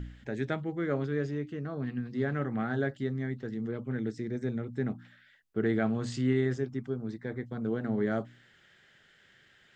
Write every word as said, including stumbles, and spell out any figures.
Yo tampoco, digamos, soy así de que no, en un día normal aquí en mi habitación voy a poner los Tigres del Norte, no. Pero digamos, sí es el tipo de música que cuando, bueno, voy a